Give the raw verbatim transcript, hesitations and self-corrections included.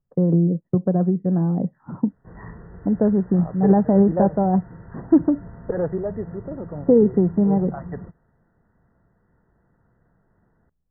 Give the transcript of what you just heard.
él es súper aficionado a eso. Entonces sí, ah, me las he visto las, todas. ¿Pero sí las disfrutas o cómo? Sí, sí, sí me gusta.